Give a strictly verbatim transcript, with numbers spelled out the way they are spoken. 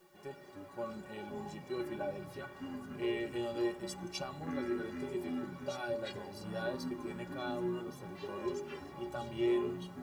con el municipio de Filadelfia, eh, en donde escuchamos las diferentes dificultades, las necesidades que tiene cada uno de los territorios y también